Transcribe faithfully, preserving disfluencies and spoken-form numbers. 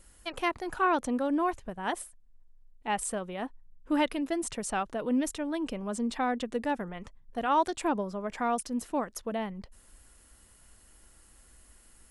Can't Captain Carleton go north with us?" asked Sylvia, who had convinced herself that when Mister Lincoln was in charge of the government, that all the troubles over Charleston's forts would end.